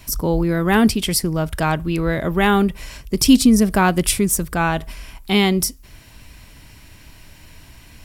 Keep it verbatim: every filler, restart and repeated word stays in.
school. We were around teachers who loved God. We were around the teachings of God, the truths of God. And